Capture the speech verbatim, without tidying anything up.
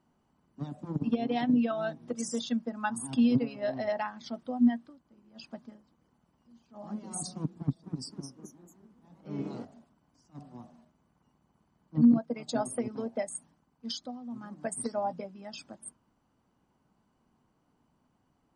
Jeremijo trisdešimt pirmam skyriuje rašo tuo metu, tai viešpaties žodis. Nuo trečios eilutės. Iš tolo man pasirodė viešpats.